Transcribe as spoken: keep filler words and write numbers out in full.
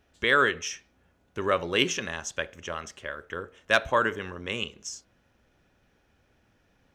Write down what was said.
disparage the revelation aspect of John's character, that part of him remains.